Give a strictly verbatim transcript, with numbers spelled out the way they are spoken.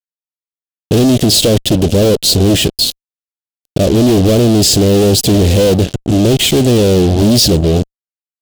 And then you can start to develop solutions. Uh, when you're running these scenarios through your head, make sure they are reasonable